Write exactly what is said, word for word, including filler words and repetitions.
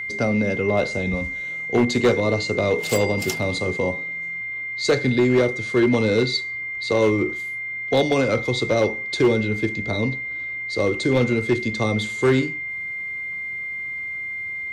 down there, the lights ain't on. Altogether, that's about twelve hundred pounds so far. Secondly, we have the three monitors. So one monitor costs about two hundred and fifty pounds. So two hundred and fifty times three